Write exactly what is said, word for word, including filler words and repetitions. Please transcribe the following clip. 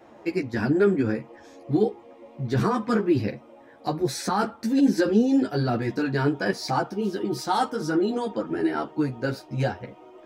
देखिए जहन्नम जो है वो जहां पर भी है, अब वो सातवीं ज़मीन अल्लाह बेहतर जानता है, सातवीं ज़मीन, सात ज़मीनों पर मैंने आपको एक दर्स दिया है